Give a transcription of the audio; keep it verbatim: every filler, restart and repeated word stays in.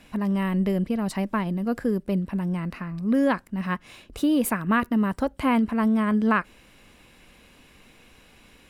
พลังงานเดิมที่เราใช้ไปนั่นก็คือเป็นพลังงานทางเลือกนะคะที่สามารถนำมาทดแทนพลังงานหลัก